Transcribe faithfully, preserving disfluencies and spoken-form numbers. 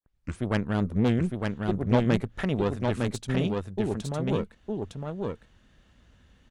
If we went round the moon, if we went round it would not make a pennyworth of difference to me or to my work. Or to my work.